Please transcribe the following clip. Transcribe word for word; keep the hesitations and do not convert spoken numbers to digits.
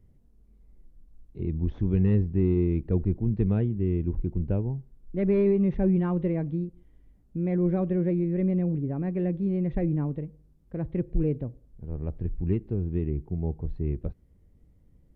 E vos souvenez de quauque conte mai de los que contavo? De bé ne sa un altre aquí, me los altres me ne oblida, ma que aquí ne sa un altre, que las tres puletos. Alors las tres puletos, vere, como cose pas.